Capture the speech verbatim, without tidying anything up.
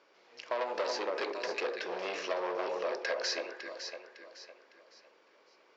How long does it take to get to Mayflower Road by taxi?